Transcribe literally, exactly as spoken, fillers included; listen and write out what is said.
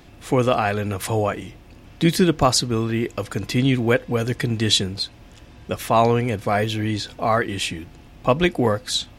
for the island of Hawaii. Due to the possibility of continued wet weather conditions, the following advisories are issued. Public Works